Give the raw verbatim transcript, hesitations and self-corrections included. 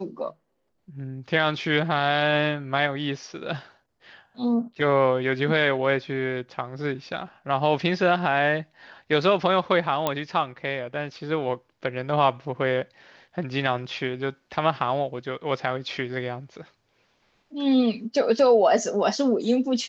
五个。嗯，听上去还蛮有意思的，嗯就有机会我也去尝试一下。然后平时还有时候朋友会喊我去唱 K 啊，但是其实我本人的话不会很经常去，就他们喊我，我就我才会去这个样子。嗯，就就我是我是五音不全